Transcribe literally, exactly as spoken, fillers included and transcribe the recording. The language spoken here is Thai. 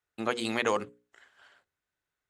ก็ยิงไม่โดน